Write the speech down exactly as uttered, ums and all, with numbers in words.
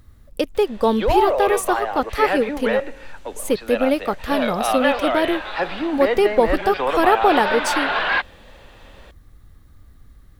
ଏତେ ଗମ୍ଭୀରତାର ସହ କଥା ହେଉଥିଲ, ସେତେବେଳେ କଥା ନ ଶୁଣିଥିବାରୁ ମୋତେ ବହୁତ ଖରାପ ଲାଗୁଛି।